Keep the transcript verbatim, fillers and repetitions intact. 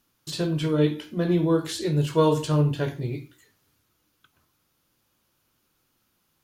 him to write many works in the twelve-tone technique.